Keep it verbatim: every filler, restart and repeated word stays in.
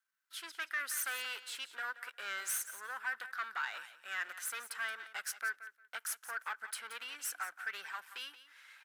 Cheesemakers say cheap milk is a little hard to come by, and at the same time, export, export opportunities are pretty healthy.